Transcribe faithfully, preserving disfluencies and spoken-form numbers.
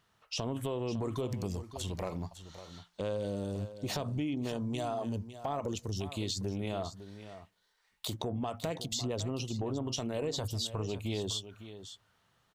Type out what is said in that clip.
στο ανώτατο εμπορικό επίπεδο αυτό το πράγμα. Ε, είχα μπει με, μια, με πάρα πολλές προσδοκίες στην ταινία και κομματάκι ψηλιασμένος ότι μπορεί να μου τους αναιρέσει αυτές τις προσδοκίες